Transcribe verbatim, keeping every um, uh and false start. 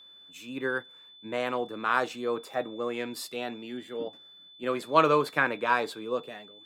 Jeter, Mantle, DiMaggio, Ted Williams, Stan Musial. You know, he's one of those kind of guys who you look at and go,